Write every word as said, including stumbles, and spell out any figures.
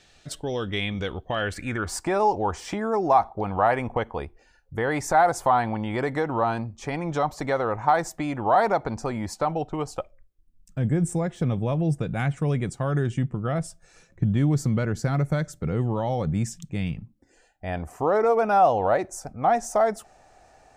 Scroller game that requires either skill or sheer luck when riding quickly. Very satisfying when you get a good run, chaining jumps together at high speed right up until you stumble to a stop. A good selection of levels that naturally gets harder as you progress. Could do with some better sound effects, but overall a decent game. And Frodo N L writes, nice side